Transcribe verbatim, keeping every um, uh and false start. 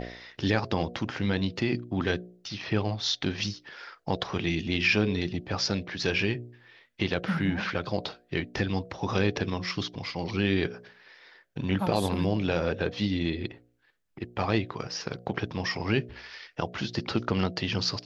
l'air dans toute l'humanité où la différence de vie entre les, les jeunes et les personnes plus âgées est la plus Mhm. flagrante. Il y a eu tellement de progrès, tellement de choses qui ont changé. euh, Nulle part dans le monde, Absolument. la, la vie est, est pareille, quoi. Ça a complètement changé. Et en plus, des trucs comme l'intelligence